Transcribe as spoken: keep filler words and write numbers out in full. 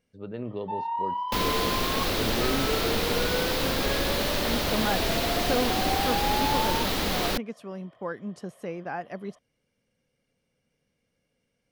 within global sports Thanks so much. So for people that don't know, I think it's really important to say that every